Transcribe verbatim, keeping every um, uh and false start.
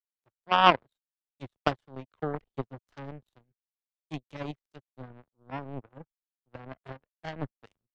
The flowers especially caught his attention. He gazed at them longer than at anything